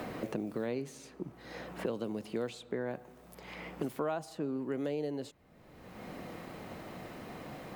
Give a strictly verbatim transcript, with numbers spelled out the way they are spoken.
Grant them grace, fill them with your Spirit. And for us who remain in this